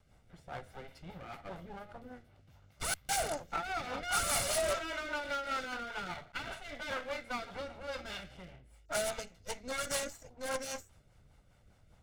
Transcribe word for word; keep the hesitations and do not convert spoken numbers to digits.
five fourteen. Oh, you want to come here? Oh, no, no, no, no, no, no, no, no, no. I've seen better wigs on Goodwill mannequins. Um, ignore this, ignore this.